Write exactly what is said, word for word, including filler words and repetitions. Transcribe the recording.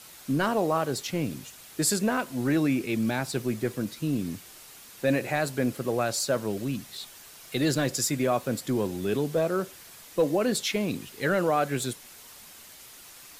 not a lot has changed. This is not really a massively different team than it has been for the last several weeks. It is nice to see the offense do a little better, but what has changed? Aaron Rodgers is